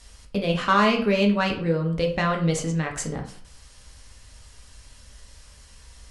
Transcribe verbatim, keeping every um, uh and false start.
In a high gray and white room, they found Missus Maxineff.